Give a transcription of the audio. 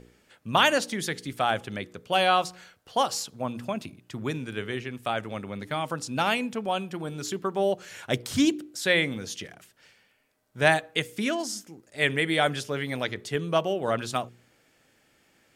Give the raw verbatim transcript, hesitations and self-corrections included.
Minus two sixty-five to make the playoffs, plus one twenty to win the division, five to one to win the conference, nine to one to win the Super Bowl. I keep saying this, Jeff, that it feels, and maybe I'm just living in like a Tim bubble where I'm just not